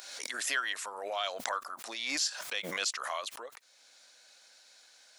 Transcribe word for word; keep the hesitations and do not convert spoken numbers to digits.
Your theory for a while, Parker, please, begged Mister Hosbrook.